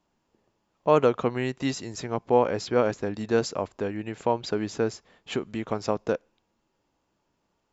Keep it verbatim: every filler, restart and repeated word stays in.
all the communities in Singapore as well as the leaders of the uniformed services should be consulted